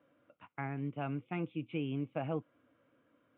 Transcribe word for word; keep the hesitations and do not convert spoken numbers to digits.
And um, thank you, Jean, for helping